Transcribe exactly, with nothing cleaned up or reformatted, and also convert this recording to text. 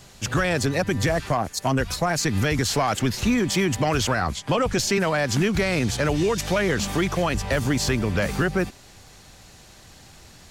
Grands and epic jackpots on their classic Vegas slots with huge, huge bonus rounds. Moto Casino adds new games and awards players free coins every single day. Grip it,